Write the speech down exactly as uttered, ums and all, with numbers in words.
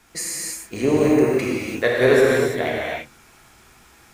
U into T, that varies with time.